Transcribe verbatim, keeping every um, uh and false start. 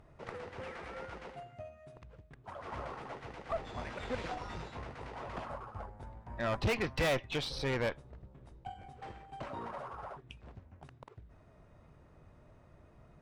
And I'll take his death just to say that.